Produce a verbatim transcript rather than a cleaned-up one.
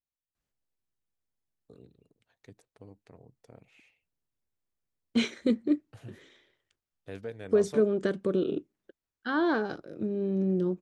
Mm, ¿Qué te puedo preguntar? ¿Es Puedes venenoso? preguntar por... l- Ah, mm, no.